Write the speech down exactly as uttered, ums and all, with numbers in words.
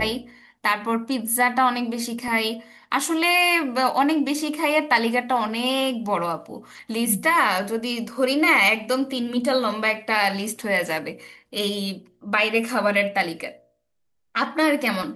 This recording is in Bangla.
খাই, তারপর পিৎজাটা অনেক বেশি খাই। আসলে ব- অনেক বেশি খাই আর তালিকাটা অনেক বড় আপু। লিস্টটা যদি ধরি না, একদম তিন মিটার লম্বা একটা লিস্ট হয়ে যাবে এই বাইরে খাবারের তালিকা। আপনার কেমন?